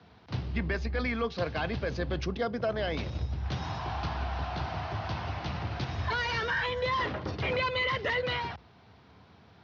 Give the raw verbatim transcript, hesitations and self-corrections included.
कि बेसिकली ये लोग सरकारी पैसे पे छुट्टियां बिताने आई हैं। इंडिया, इंडिया मेरा दिल में।